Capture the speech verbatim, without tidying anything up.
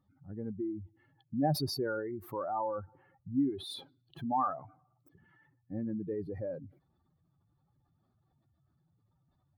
are going to be necessary for our use tomorrow and in the days ahead.